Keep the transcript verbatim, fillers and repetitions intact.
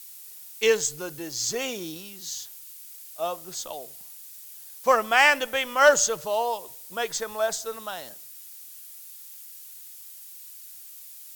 is the disease of the soul. For a man to be merciful makes him less than a man.